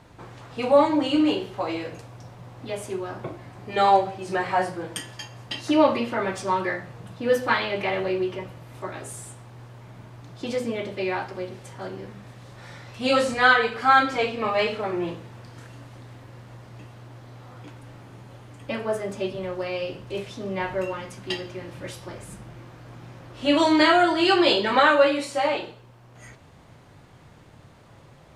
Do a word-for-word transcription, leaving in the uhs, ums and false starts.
He won't leave me for you. Yes, he will. No, he's my husband. He won't be for much longer. He was planning a getaway weekend for us. He just needed to figure out the way to tell you. He was not. You can't take him away from me. It wasn't taken away if he never wanted to be with you in the first place. He will never leave me, no matter what you say.